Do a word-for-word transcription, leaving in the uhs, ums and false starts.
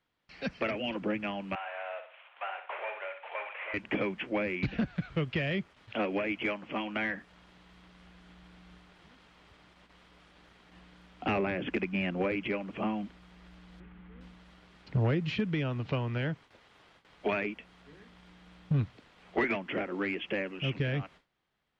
But I want to bring on my uh, my quote-unquote head coach, Wade. Okay. Uh, Wade, you on the phone there? I'll ask it again. Wade, you on the phone? Wade should be on the phone there. Wade? Hmm. We're going to try to reestablish. Okay.